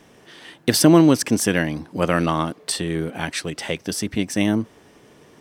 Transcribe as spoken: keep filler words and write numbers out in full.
If someone was considering whether or not to actually take the C P exam,